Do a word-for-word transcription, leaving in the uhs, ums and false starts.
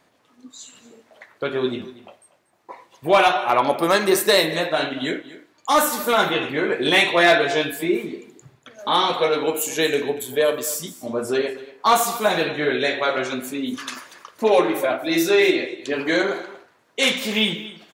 Toi, tu es au début. Voilà. Alors, on peut même décider de le mettre dans le milieu. En sifflant virgule, l'incroyable jeune fille, entre le groupe sujet et le groupe du verbe ici, on va dire, en sifflant virgule, l'incroyable jeune fille, pour lui faire plaisir, virgule, écrit